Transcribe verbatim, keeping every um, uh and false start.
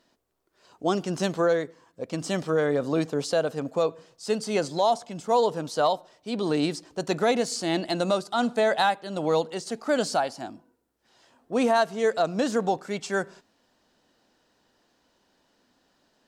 One contemporary, a contemporary of Luther said of him, quote, "Since he has lost control of himself, he believes that the greatest sin and the most unfair act in the world is to criticize him. We have here a miserable creature